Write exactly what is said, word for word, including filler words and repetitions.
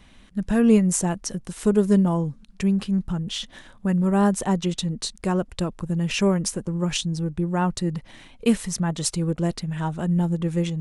Napoleon sat at the foot of the knoll, drinking punch, when Murad's adjutant galloped up with an assurance that the Russians would be routed if His Majesty would let him have another division.